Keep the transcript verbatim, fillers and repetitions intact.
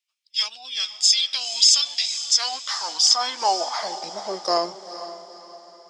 有冇人知道新田州頭西路係點去㗎？